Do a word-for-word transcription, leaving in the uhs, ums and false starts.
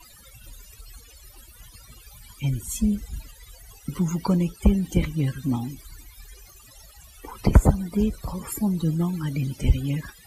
Ainsi, vous vous connectez intérieurement. Vous descendez profondément à l'intérieur